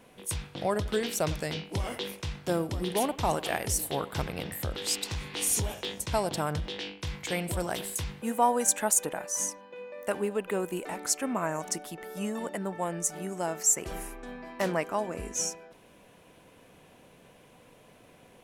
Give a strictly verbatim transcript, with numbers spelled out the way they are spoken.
or to prove something. Though we won't apologize for coming in first. Peloton. Train for life. You've always trusted us, that we would go the extra mile to keep you and the ones you love safe. And like always,